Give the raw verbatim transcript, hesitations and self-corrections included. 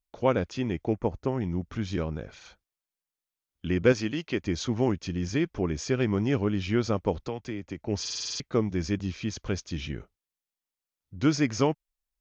croix latine et comportant une ou plusieurs nefs. Les basiliques étaient souvent utilisés pour les cérémonies religieuses importantes et étaient considérés comme des édifices prestigieux. Deux exemples